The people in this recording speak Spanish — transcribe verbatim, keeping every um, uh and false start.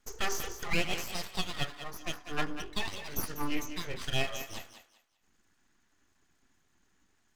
Está situada cerca de la costa atlántica en el suroeste de Francia.